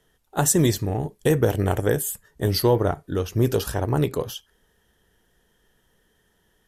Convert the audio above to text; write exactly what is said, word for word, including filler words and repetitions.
Asimismo, E. Bernardez, en su obra "Los mitos germánicos.